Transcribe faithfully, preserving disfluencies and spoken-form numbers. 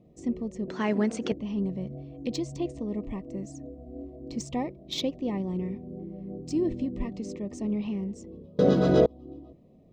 Simple to apply once you get the hang of it. It just takes a little practice. To start, shake the eyeliner. Do a few practice strokes on your hands.